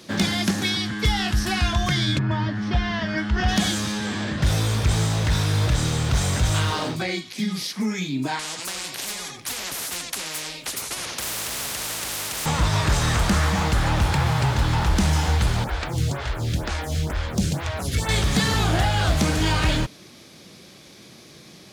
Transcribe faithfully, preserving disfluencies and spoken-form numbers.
Make you scream, I'll make you straight to hell tonight.